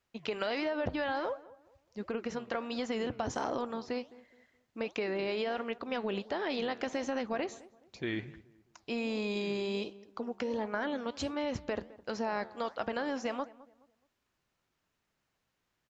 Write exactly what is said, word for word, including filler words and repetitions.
y que no debí de haber llorado. Yo creo que son traumillas ahí del pasado, no sé. Me quedé ahí a dormir con mi abuelita, ahí en la casa esa de Juárez. Sí. Y como que de la nada en la noche me desperté, o sea, no, apenas nos hacíamos